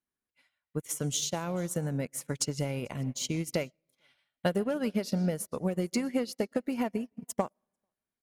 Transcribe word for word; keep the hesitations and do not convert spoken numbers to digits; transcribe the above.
with some showers in the mix for today and Tuesday. Now, they will be hit and miss, but where they do hit, they could be heavy. Spot